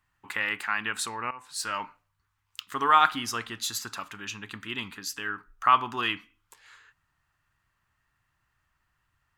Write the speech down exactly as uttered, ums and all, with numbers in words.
okay, kind of, sort of. So for the Rockies, like, it's just a tough division to compete in because they're probably